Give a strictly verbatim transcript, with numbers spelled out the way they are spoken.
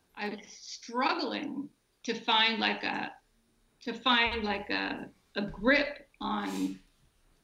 I was struggling to find like a, to find like a, a grip on